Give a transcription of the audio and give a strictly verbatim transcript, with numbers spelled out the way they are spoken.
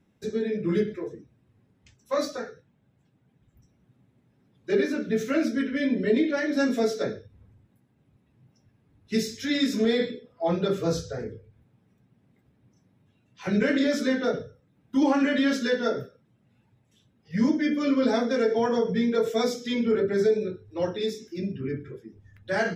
in Dulip Trophy. First time. There is a difference between many times and first time. History is made on the first time. Hundred years later, two hundred years later, you people will have the record of being the first team to represent Northeast in Dulip Trophy. That